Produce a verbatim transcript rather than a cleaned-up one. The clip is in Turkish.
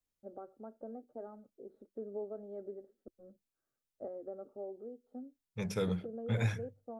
Hani bakmak demek her an e, sürpriz boldan yiyebilirsin e, demek olduğu için E tabii. bitirmeyi bekleyip sonra